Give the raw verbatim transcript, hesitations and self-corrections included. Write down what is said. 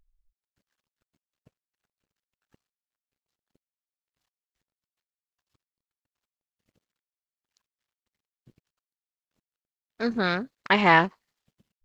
Mhm. I have.